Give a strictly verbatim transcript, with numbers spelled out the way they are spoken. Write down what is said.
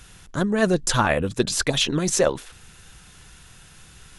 I'm rather tired of the discussion myself.